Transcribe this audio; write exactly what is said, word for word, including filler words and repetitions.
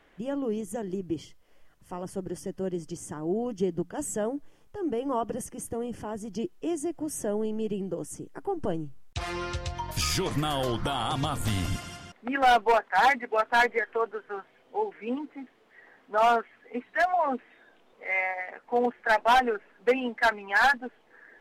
E a Luísa Libich fala sobre os setores de saúde e educação, também obras que estão em fase de execução em Mirim Doce. Acompanhe. Jornal da Amave. Mila, boa tarde. Boa tarde a todos os ouvintes. Nós estamos é, com os trabalhos bem encaminhados